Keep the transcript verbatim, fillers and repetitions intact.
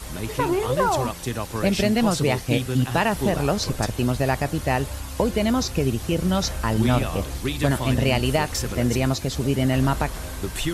Emprendemos viaje y para hacerlo, si partimos de la capital, hoy tenemos que dirigirnos al norte. Bueno, en realidad tendríamos que subir en el mapa